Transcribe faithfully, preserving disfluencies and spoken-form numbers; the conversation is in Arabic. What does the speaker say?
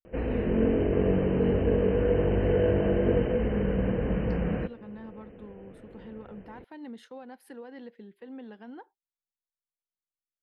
الواد اللي غناها برضو صوته حلو أوي. انت عارفة ان مش هو نفس الواد اللي في الفيلم اللي غنى؟